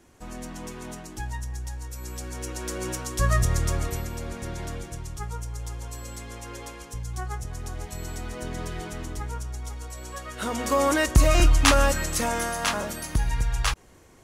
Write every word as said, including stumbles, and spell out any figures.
I'm gonna take my time.